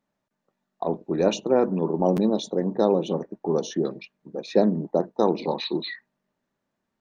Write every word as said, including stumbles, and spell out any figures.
El pollastre normalment es trenca a les articulacions, deixant intacte els ossos.